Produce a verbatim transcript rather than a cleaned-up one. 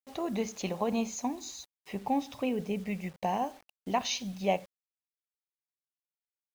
Le château de style Renaissance fut construit au début du par l'archidiacre.